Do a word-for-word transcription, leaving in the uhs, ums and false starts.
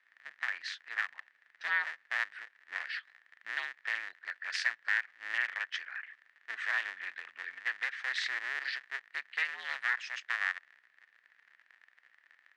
Mais gramo. Tá óbvio, lógico. Não tenho que acrescentar nem retirar. O velho líder do M D B foi cirúrgico e quem não levar suas palavras.